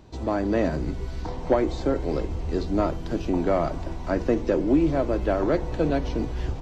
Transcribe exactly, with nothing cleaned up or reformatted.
By man, quite certainly, is not touching God. I think that we have a direct connection